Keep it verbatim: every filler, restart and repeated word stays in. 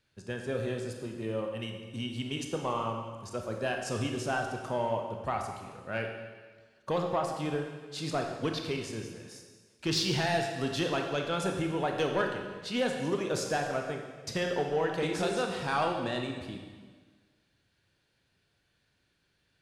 Denzel hears this plea deal, and he, he he meets the mom and stuff like that, so he decides to call the prosecutor, right? Calls the prosecutor, she's like, which case is this? Because she has legit, like like John said, people, like, they're working. She has literally a stack of, I think, ten or more cases. Because of how many people.